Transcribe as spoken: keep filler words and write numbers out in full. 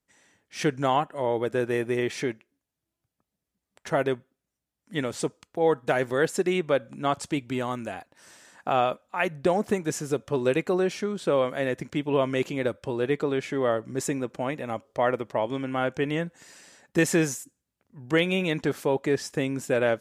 should not, or whether they, they should try to, you know, support diversity, but not speak beyond that. Uh, I don't think this is a political issue. So, and I think people who are making it a political issue are missing the point and are part of the problem, in my opinion. This is bringing into focus things that have